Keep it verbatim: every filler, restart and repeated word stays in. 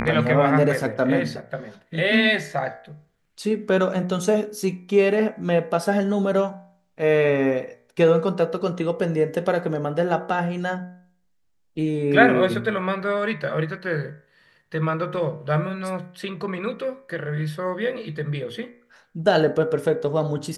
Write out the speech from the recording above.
de lo que vayas a vas a vender vender. exactamente. Exactamente. Ujú. Exacto. Sí, pero entonces, si quieres, me pasas el número, eh, quedo en contacto contigo pendiente para que me mandes la página Claro, eso te y... lo mando ahorita. Ahorita te, te mando todo. Dame unos cinco minutos que reviso bien y te envío, ¿sí? Dale, pues perfecto, Juan, muchísimas